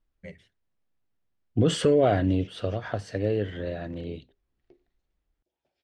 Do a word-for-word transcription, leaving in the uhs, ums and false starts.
ماشي. بص، هو يعني بصراحة السجاير يعني